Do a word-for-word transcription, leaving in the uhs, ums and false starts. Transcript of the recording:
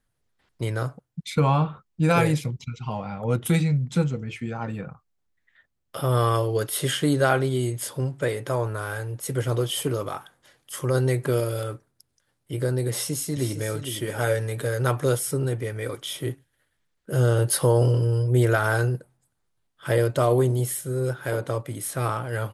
你呢？是吗？意大利对，什么城市好玩啊？我最近正准备去意大利呢。呃，我其实意大利从北到南基本上都去了吧，除了那个一个那个西西里没有去，还有那个那不勒斯那边没有去。呃，从米兰，还有到威尼斯，还有到比萨，然